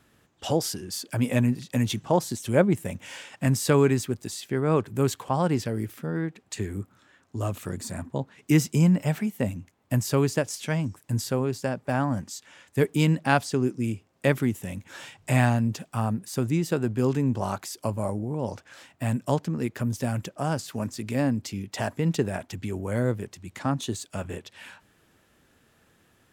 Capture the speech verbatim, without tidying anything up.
pulses. I mean, energy, energy pulses through everything. And so it is with the Sefirot. Those qualities I referred to, love, for example, is in everything. And so is that strength. And so is that balance. They're in absolutely everything. And um, so these are the building blocks of our world. And ultimately it comes down to us, once again, to tap into that, to be aware of it, to be conscious of it.